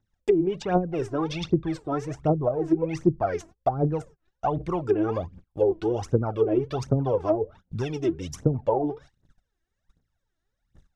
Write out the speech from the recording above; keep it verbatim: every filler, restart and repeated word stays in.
permite a adesão de instituições estaduais e municipais pagas ao programa. O autor, senador Ayrton Sandoval, do M D B de São Paulo,